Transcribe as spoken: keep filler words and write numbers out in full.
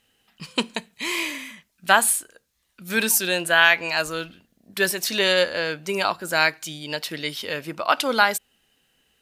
Was würdest du denn sagen, also du hast jetzt viele äh, Dinge auch gesagt, die natürlich äh, wir bei Otto leisten.